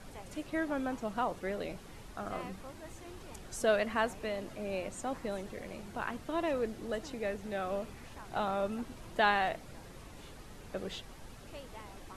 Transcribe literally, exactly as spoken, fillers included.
take care of my mental health, really. Um, so it has been a self-healing journey, but I thought I would let you guys know um, that it was